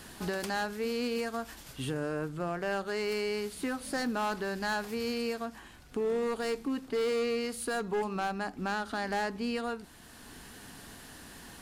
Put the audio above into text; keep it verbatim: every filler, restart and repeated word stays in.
de navire. Je volerai sur ces mâts de navire pour écouter ce beau marin la dire.